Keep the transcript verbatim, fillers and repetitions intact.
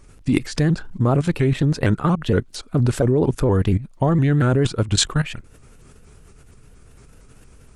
The extent, modifications and objects of the federal authority are mere matters of discretion.